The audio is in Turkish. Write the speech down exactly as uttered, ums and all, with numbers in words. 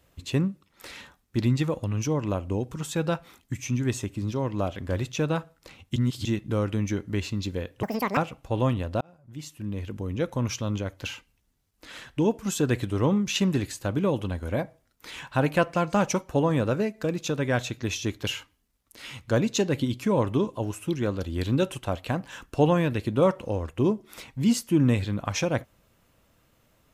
için birinci ve onuncu ordular Doğu Prusya'da, üçüncü ve sekizinci ordular Galicia'da, ikinci, dördüncü, beşinci ve dokuzuncu ordular Polonya'da Vistül Nehri boyunca konuşlanacaktır. Doğu Prusya'daki durum şimdilik stabil olduğuna göre harekatlar daha çok Polonya'da ve Galicia'da gerçekleşecektir. Galicia'daki iki ordu Avusturyalıları yerinde tutarken Polonya'daki dört ordu Vistül Nehri'ni aşarak